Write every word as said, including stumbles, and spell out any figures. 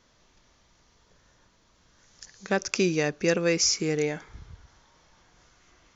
гадкий я первая серия